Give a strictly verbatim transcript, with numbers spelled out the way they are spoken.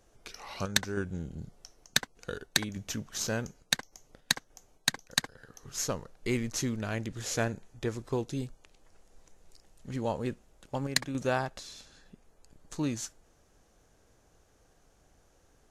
one hundred or eighty-two percent, or some eighty-two, ninety percent difficulty. If you want me want me to do that, please